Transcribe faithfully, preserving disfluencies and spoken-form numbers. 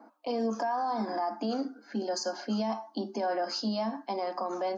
Educado en latín, filosofía y teología en el convento